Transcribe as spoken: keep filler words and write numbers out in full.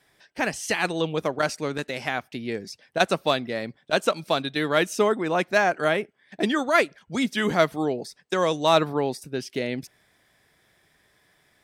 kind of saddle them with a wrestler that they have to use. That's a fun game. That's something fun to do, right, Sorg? We like that, right? And you're right. We do have rules. There are a lot of rules to this game.